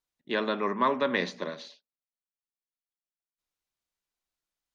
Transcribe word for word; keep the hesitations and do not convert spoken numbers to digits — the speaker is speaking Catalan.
I en la normal de mestres?